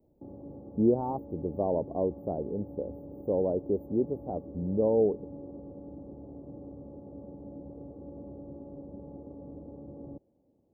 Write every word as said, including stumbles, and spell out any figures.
you have to develop outside interests. So, like, if you just have no...